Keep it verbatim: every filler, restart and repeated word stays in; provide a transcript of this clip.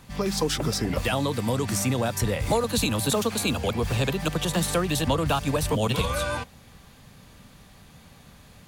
Play Social Casino. Download the Moto Casino app today. Moto Casino is a social casino. Void where prohibited. No purchase necessary. Visit moto dot U S for more details.